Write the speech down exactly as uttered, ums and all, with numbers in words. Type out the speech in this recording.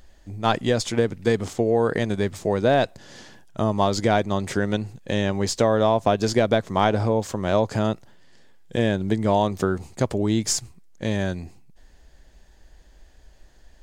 not yesterday, but the day before and the day before that, um, I was guiding on Truman. And we started off, I just got back from Idaho from an elk hunt and been gone for a couple weeks. And